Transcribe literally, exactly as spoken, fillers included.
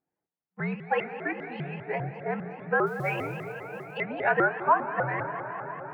Replace the key and temp the rate. Any other consonant